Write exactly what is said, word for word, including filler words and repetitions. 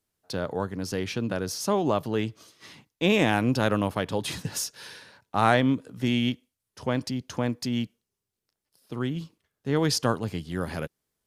uh, organization that is so lovely. And I don't know if I told you this, I'm the twenty twenty-three. They always start like a year ahead of